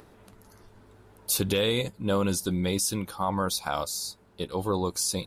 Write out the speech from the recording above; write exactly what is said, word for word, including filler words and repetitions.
Today known as the Mason Commerce House, it overlooks Saint